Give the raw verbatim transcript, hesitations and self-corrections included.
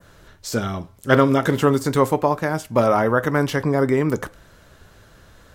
So, and I'm not going to turn this into a football cast, but I recommend checking out a game that